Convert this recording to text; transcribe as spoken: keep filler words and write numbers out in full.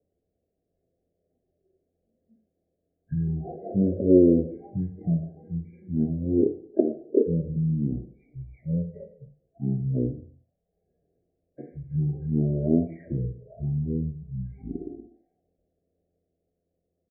Il fera ensuite officiellement inconnu à ses autres prénoms, qui deviendra son prénom d'usage.